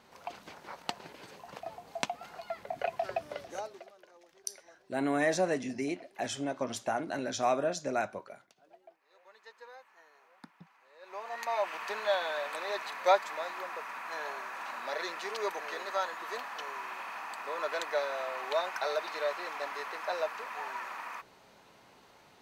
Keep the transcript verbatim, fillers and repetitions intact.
La nuesa de Judit és una constant en les obres de l'època.